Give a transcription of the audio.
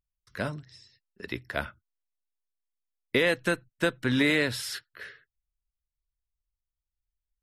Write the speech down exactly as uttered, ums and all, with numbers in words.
плескалась река. Этот-то плеск